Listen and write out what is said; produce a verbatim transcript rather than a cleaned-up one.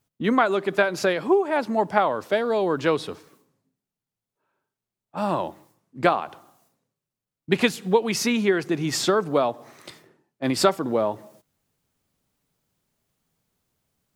You might look at that and say, who has more power, Pharaoh or Joseph? Oh, God. Because what we see here is that he served well and he suffered well.